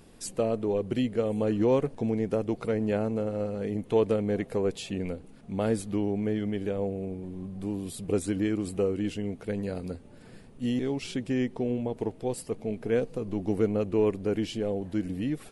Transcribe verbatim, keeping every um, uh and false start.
Estado abriga a maior comunidade ucraniana em toda a América Latina. Mais do meio milhão dos brasileiros da origem ucraniana. E eu cheguei com uma proposta concreta do governador da região de Lviv,